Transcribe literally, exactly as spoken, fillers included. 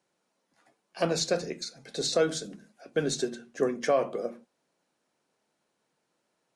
Anesthetics and pitocin administered during childbirth.